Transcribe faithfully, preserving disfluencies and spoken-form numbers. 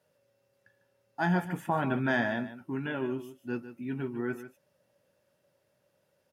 I have to find a man who knows the universe